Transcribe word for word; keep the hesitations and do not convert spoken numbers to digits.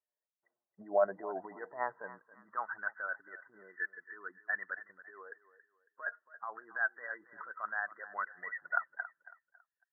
you want to do it with your passion. You don't necessarily have to be a teenager to do it. Anybody can do it. But I'll leave that there. You can click on that to get more information about that.